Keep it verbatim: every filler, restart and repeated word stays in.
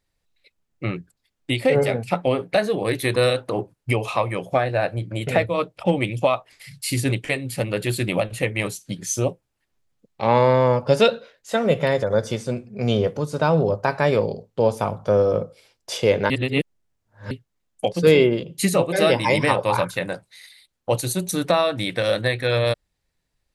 嗯，你可以讲嗯，他我，但是我会觉得都有好有坏的。你你太嗯，过透明化，其实你变成的就是你完全没有隐私哦。哦，可是像你刚才讲的，其实你也不知道我大概有多少的钱啊，对对对，我不知，所以其实我不知道这样也还你里面有好吧。多少钱呢，我只是知道你的那个。